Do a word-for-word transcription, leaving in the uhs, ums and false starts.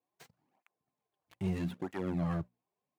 is we're doing our